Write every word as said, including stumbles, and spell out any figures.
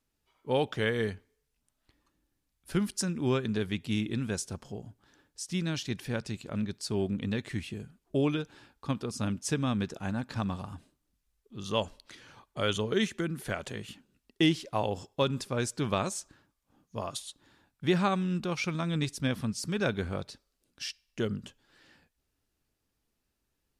Okay. fünfzehn Uhr in der W G in Westerpro. Stina steht fertig angezogen in der Küche. Ole kommt aus seinem Zimmer mit einer Kamera. So, also ich bin fertig. Ich auch. Und weißt du was? Was? Wir haben doch schon lange nichts mehr von Smilla gehört. Stimmt.